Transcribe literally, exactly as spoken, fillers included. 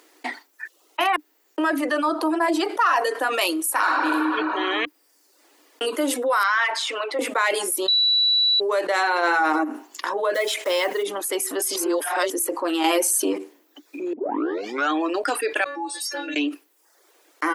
É uma vida noturna agitada também, sabe? Uhum. Muitas boates, muitos barezinhos. Rua da a Rua das Pedras, não sei se vocês viram, se você conhece. Não, eu nunca fui pra Búzios também. Ah,